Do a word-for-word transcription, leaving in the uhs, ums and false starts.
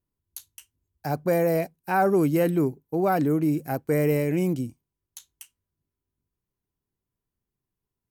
Àpẹẹrẹ arrow yellow ó wà lórí àpẹẹrẹ ríǹgì.